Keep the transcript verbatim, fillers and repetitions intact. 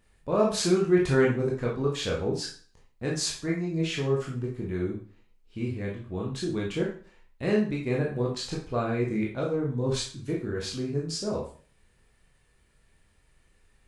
Bob soon returned with a couple of shovels, and springing ashore from the canoe, he handed one to Winter, and began at once to ply the other most vigorously himself.